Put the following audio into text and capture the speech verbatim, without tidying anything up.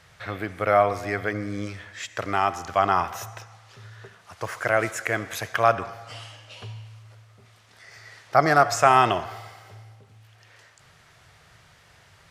vybral Zjevení čtrnáct dvanáct, a to v kralickém překladu. Tam je napsáno: